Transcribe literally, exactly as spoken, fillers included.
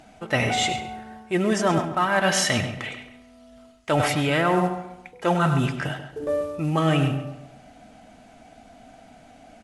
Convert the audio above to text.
protege e nos ampara sempre. Tão fiel, tão amiga, Mãe